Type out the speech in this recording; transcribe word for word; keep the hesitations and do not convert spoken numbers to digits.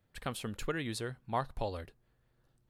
which comes from Twitter user Mark Pollard.